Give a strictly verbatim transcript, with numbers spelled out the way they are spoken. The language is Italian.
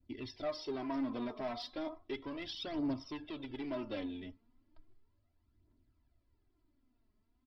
Estrasse la mano dalla tasca e con essa un mazzetto di grimaldelli.